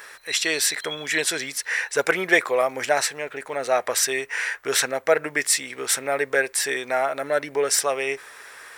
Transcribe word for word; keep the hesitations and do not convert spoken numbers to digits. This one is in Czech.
Ještě si k tomu můžu něco říct. Za první dvě kola možná jsem měl kliku na zápasy, byl jsem na Pardubicích, byl jsem na Liberci, na, na Mladý Boleslavi.